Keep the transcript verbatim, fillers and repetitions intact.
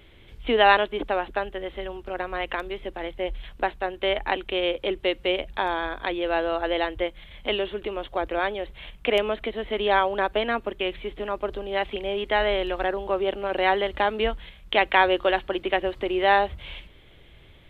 Ciudadanos dista bastante de ser un programa de cambio y se parece bastante al que el P P ha, ha llevado adelante en los últimos cuatro años. Creemos que eso sería una pena porque existe una oportunidad inédita de lograr un gobierno real del cambio que acabe con las políticas de austeridad,